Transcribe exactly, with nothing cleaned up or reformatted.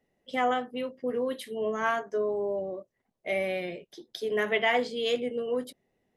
que ela viu por último lá do... É, que, que, na verdade, ele no último